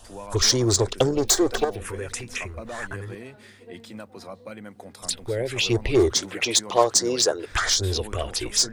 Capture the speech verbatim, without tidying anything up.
for she was not only too clever for their teaching, and wherever she appeared, she produced parties and the passions of parties.